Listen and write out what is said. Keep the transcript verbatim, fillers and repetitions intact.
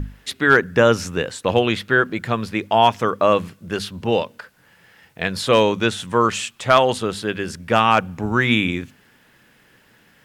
Spirit does this. The Holy Spirit becomes the author of this book. And so this verse tells us it is God-breathed.